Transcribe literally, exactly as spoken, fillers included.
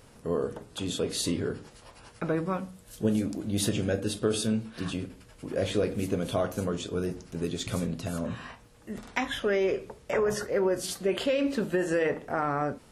or do you just like see her? I beg your pardon? When you you said you met this person, did you actually like meet them and talk to them, or, just, or they, did they just come into town? Actually, it was it was they came to visit uh,